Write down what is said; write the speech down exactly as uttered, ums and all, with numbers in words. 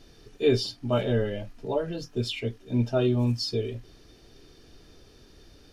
It is, by area, the largest district in Taoyuan City.